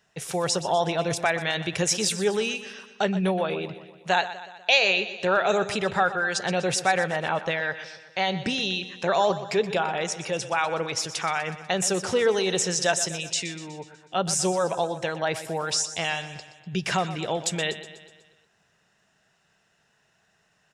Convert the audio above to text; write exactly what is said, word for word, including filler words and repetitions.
force of all the other Spider-Men, because he's really annoyed that A, there are other Peter Parkers and other Spider-Men out there, and B, they're all good guys because, wow, what a waste of time. And so clearly it is his destiny to absorb all of their life force and become the ultimate